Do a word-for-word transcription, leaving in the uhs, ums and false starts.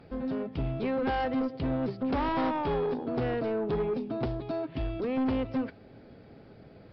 Your heart is too strong anyway. We need to